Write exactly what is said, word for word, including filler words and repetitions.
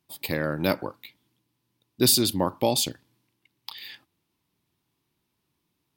Care Network. This is Mark Balser.